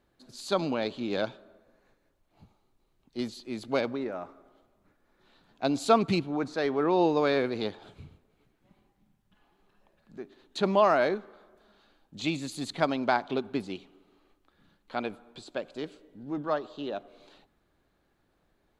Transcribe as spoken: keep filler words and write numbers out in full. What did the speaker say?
somewhere here is, is where we are. And some people would say we're all the way over here. Tomorrow, Jesus is coming back, look busy. Kind of perspective. We're right here.